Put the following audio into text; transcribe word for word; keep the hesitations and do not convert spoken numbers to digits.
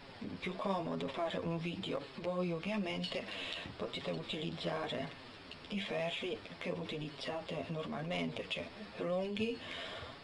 più comodo fare un video. Voi ovviamente potete utilizzare i ferri che utilizzate normalmente, cioè lunghi